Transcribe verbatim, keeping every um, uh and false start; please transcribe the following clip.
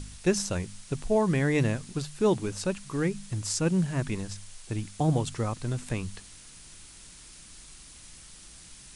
This sight the poor Marionette was filled with such great and sudden happiness that he almost dropped in a faint.